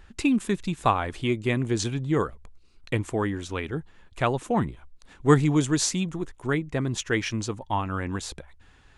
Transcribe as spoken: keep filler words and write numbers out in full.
eighteen fifty-five, he again visited Europe, and four years later, California, where he was received with great demonstrations of honor and respect.